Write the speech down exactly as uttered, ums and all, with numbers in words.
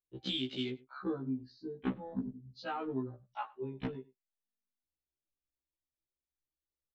弟弟克里斯托弗加入了大卫队。